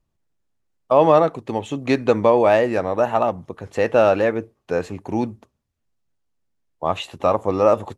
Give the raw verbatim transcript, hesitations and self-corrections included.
اه، ما انا كنت مبسوط جدا بقى وعادي انا رايح العب. كانت ساعتها لعبه سيلك رود، ما اعرفش انت تعرف ولا لا.